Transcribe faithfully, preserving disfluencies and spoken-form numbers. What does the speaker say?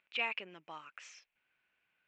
Jack in the Box.